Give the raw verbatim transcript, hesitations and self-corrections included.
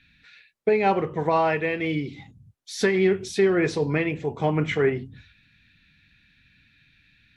being able to provide any ser serious or meaningful commentary